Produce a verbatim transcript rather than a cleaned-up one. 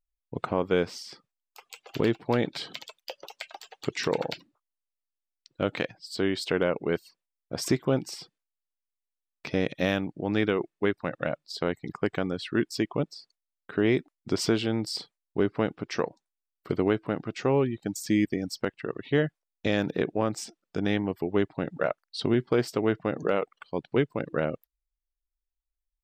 We'll call this waypoint patrol. Okay, so you start out with a sequence. Okay, and we'll need a waypoint route. So I can click on this route sequence, create decisions, waypoint patrol. For the waypoint patrol, you can see the inspector over here, and it wants the name of a waypoint route. So we placed a waypoint route called waypoint route